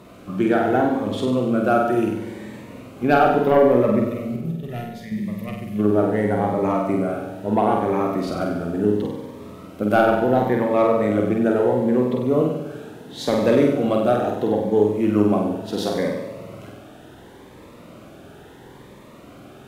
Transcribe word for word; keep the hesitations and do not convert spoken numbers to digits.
Mabiga lang kung sunog na dati. Inaabot raw na labing tatlong minuto lang kasi hindi pa traffic lugar kayo nakakalahati na o makakalahati sa anim na minuto. Tandaan po natin nung araw na labing dalawang minutong yun, sandaling umandar at tumakbo yung lumang sasakyan.